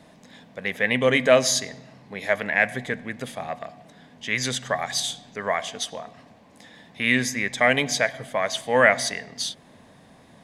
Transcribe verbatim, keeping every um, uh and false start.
But if anybody does sin, we have an advocate with the Father, Jesus Christ, the righteous one. He is the atoning sacrifice for our sins,